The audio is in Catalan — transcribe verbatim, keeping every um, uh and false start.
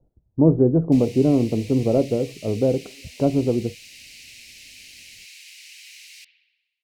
Molts d'ells es convertiren en pensions barates, albergs, cases d'habitació.